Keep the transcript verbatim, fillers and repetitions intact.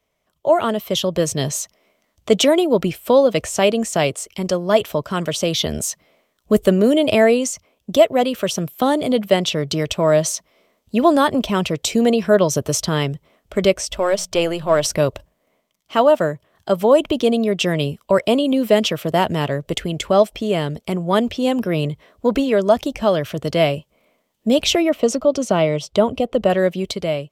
or on official business. The journey will be full of exciting sights and delightful conversations. With the moon in Aries, get ready for some fun and adventure, dear Taurus. You will not encounter too many hurdles at this time, predicts Taurus Daily Horoscope. However, avoid beginning your journey, or any new venture for that matter, between twelve p m and one p m green will be your lucky color for the day. Make sure your physical desires don't get the better of you today.